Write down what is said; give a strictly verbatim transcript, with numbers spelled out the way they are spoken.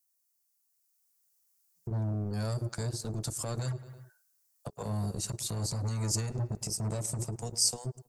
Hm, ja, okay, ist eine gute Frage. Aber ich habe sowas noch nie gesehen mit diesem Waffenverbotszone.